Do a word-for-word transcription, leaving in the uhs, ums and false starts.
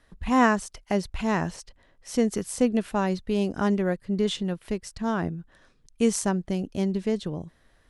past as past, since it signifies being under a condition of fixed time, is something individual.